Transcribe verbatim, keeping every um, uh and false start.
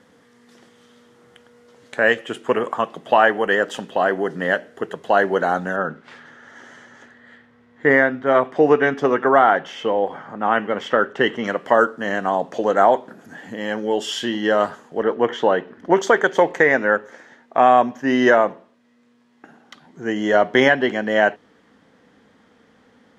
Okay, just put a hunk of plywood, add some plywood in that, put the plywood on there, and, and uh, pull it into the garage. So now I'm going to start taking it apart, and I'll pull it out, and we'll see uh, what it looks like. Looks like it's okay in there. Um, the uh, the uh, banding in that